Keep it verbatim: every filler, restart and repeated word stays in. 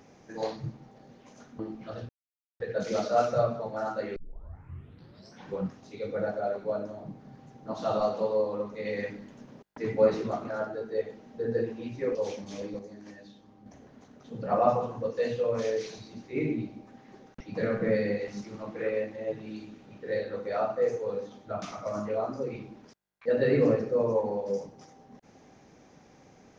con expectativas altas, con ganas de ayudar. Bueno, sí que es verdad que al igual no, no se ha dado todo lo que te puedes imaginar desde, desde el inicio, pero como digo, es un, es un trabajo, es un proceso, es insistir y, y creo que si uno cree en él y, y cree en lo que hace, pues acaban llegando y ya te digo, esto